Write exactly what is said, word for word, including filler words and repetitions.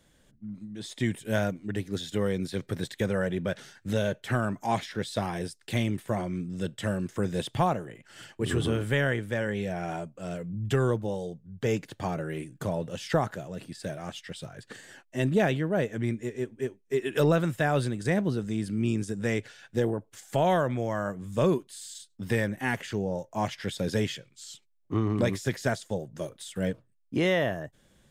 astute, uh, ridiculous historians have put this together already, but the term ostracized came from the term for this pottery, which mm-hmm. was a very, very uh, uh, durable baked pottery called ostraka, like you said, ostracized. And yeah, you're right. I mean, it, it, it, eleven thousand examples of these means that they there were far more votes than actual ostracizations, mm-hmm. like successful votes, right? Yeah.